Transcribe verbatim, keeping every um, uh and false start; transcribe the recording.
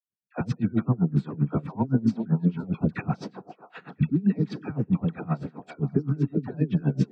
Herzlich willkommen zum Performance Manager Podcast. Wir Experten-Podcast für Business Intelligence.